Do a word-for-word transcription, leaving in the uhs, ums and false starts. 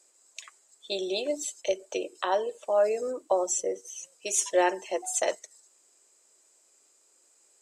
"He lives at the Alfeuum Oasis," his friend had said.